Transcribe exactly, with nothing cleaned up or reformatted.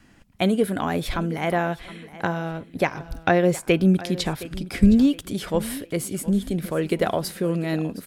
Einige von euch haben leider äh, ja, eure Steady-Mitgliedschaften gekündigt. Ich hoffe, es ist nicht infolge der Ausführungen